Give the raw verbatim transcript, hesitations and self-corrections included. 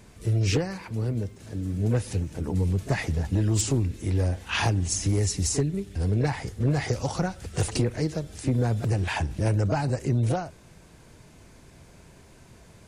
إنجاح مهمة الممثل الأمم المتحدة للوصول إلى حل سياسي سلمي من ناحية، من ناحية أخرى التفكير أيضا فيما بعد الحل، لأن بعد إمضاء